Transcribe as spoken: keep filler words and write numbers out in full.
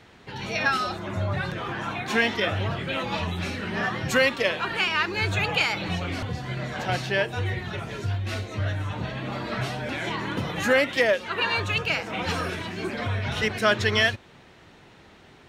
Drink it. Drink it. Okay, I'm gonna drink it. Touch it. Drink it. Okay, I'm gonna drink it. Keep touching it.